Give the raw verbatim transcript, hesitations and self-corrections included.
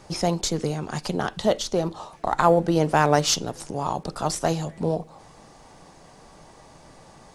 anything to them. I cannot touch them or I will be in violation of the law because they have more